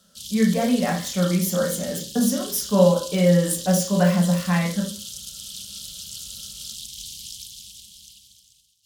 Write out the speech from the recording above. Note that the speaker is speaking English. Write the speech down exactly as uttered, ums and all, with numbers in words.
you're getting extra resources. A Zoom school is a school that has a high